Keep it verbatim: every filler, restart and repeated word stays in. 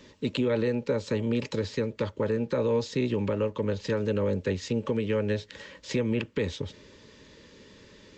equivalente a seis mil trescientas cuarenta dosis y un valor comercial de noventa y cinco millones cien mil pesos.